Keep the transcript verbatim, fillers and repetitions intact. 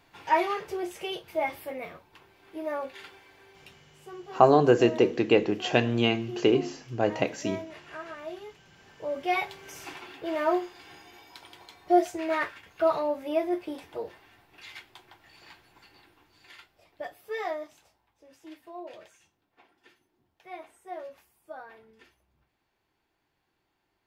I want to escape there for now. You know. How long does it take to get to Chen Yang Place by taxi? I will get, you know, person that got all the other people. But first, some C fours. They're so fun.